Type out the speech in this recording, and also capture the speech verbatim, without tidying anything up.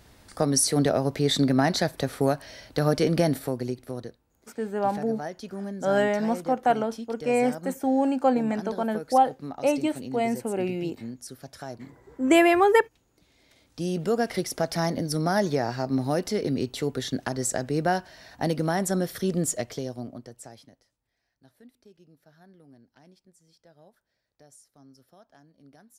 Kommission der Europäischen Gemeinschaft hervor, der heute in Genf vorgelegt wurde. Que de bambú. Debemos cortarlos porque este es su único alimento con el cual ellos pueden sobrevivir. Debemos de Die Bürgerkriegsparteien in Somalia haben heute im äthiopischen Addis Abeba eine gemeinsame Friedenserklärung unterzeichnet. Nach fünftägigen Verhandlungen einigten sie sich darauf, dass von sofort an in ganz